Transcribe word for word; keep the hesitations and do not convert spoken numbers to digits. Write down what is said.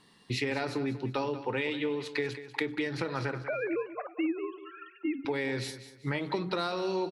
quisiera su diputado por ellos, qué, qué piensan hacer. Pues me he encontrado